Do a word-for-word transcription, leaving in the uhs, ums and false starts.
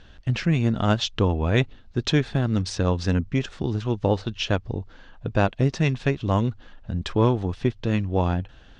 Entering an arched doorway, the two found themselves in a beautiful little vaulted chapel, about eighteen feet long and twelve or fifteen wide.